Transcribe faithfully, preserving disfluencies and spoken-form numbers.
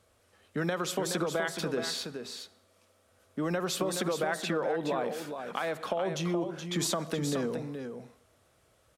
You're never supposed You're never to go, back, to, go back to this. You were never supposed, were never to, go supposed to go back to your old life. life. I have called, I have you, called you to something, to something new. new.